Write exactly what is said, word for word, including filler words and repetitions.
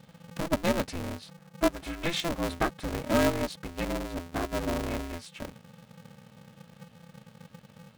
probability is that the tradition goes back to the earliest beginnings of Babylonian history.